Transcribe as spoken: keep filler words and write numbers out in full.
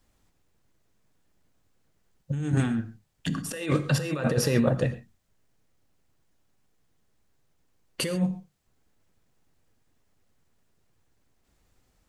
हम्म हम्म, सही सही बात है, सही बात है। क्यों?